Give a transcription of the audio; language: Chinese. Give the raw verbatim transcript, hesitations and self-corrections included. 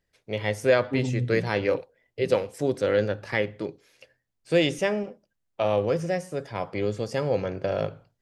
你还是要必须对他有一种负责任的态度。所以像呃，我一直在思考，比如说像我们的